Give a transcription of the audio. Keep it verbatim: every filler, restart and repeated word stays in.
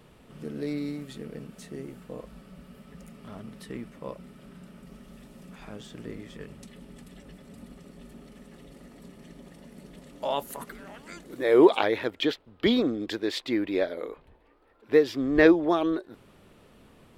The leaves are in teapot, and the teapot has the leaves in. Oh, fuck. No, I have just been to the studio. There's no one...